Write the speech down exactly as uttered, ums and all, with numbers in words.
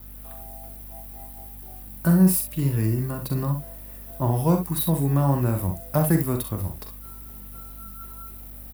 Inspirez maintenant en repoussant vos mains en avant avec votre ventre.